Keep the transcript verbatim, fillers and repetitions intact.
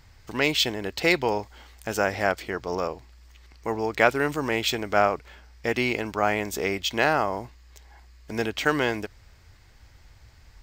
information in a table as I have here below, where we'll gather information about Eddie and Brian's age now and then determine the